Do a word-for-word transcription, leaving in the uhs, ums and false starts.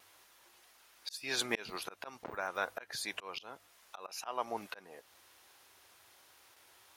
Sis mesos de temporada exitosa a la Sala Muntaner.